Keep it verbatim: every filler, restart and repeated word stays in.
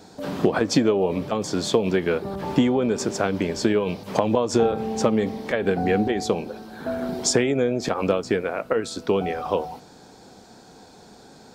我还记得我们当时送这个低温的产品是用黄包车上面盖的棉被送的，谁能想到现在二十多年后，